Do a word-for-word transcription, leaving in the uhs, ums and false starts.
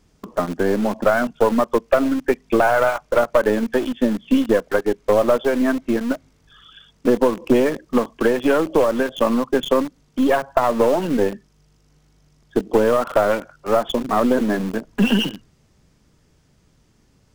importante demostrar en forma totalmente clara, transparente y sencilla para que toda la ciudadanía entienda de por qué los precios actuales son los que son y hasta dónde se puede bajar razonablemente